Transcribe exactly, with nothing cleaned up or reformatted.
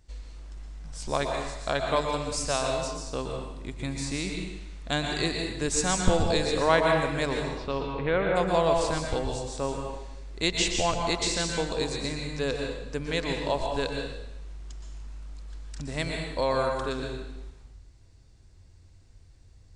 It's like I call them cells, so you can see, and it, the sample is right in the middle. So here we have a lot of samples. So each point, each sample is in the the middle of the the hem or the